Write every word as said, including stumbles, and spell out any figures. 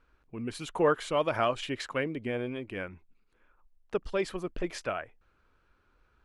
When Missus Cork saw the house, she exclaimed again and again, "The place was a pigsty."